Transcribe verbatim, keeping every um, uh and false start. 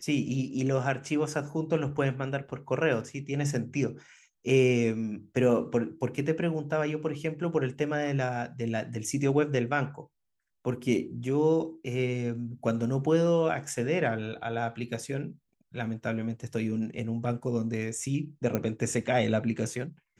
Sí, y, y los archivos adjuntos los puedes mandar por correo, sí, tiene sentido. Eh, pero, por, ¿por qué te preguntaba yo, por ejemplo, por el tema de la, de la, del sitio web del banco? Porque yo, eh, cuando no puedo acceder al, a la aplicación, lamentablemente estoy un, en un banco donde sí, de repente se cae la aplicación.